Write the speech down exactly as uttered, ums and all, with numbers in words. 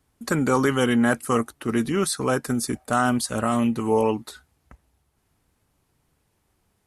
Content Delivery Network to reduce latency times around the world.